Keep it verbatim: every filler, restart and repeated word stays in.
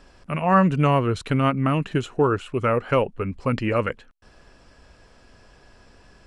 An armed novice cannot mount his horse without help and plenty of it.